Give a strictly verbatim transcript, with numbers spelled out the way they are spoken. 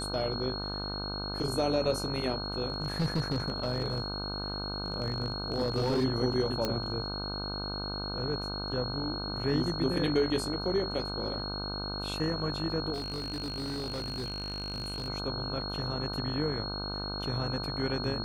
gösterdi. Kızlarla arasını yaptı. Aynen. Aynen. O adayı koruyor falan. Evet. Ya bu Rayleigh bir Luffy'nin bölgesini koruyor pratik olarak. Şey amacıyla da o bölgede duruyor olabilir. Yani sonuçta bunlar kehaneti biliyor ya. Kehanete göre de